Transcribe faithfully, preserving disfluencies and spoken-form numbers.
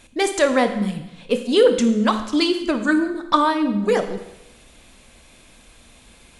Mister Redmayne, if you do not leave the room, I will.